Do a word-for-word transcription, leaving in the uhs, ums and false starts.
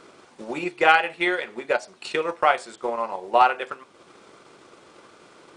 We've got it here, and we've got some killer prices going on a lot of different